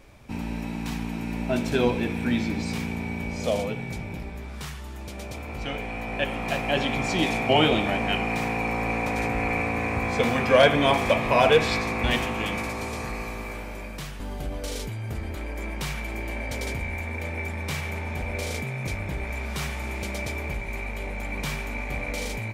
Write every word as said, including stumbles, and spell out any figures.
until it freezes solid. So as you can see, it's boiling right now. So we're driving off the hottest nitrogen.